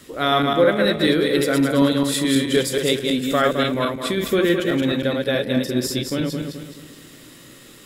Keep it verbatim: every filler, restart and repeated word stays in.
Um, what I'm going to do is I'm going to just take the five D Mark two footage, I'm going to dump that into the sequence.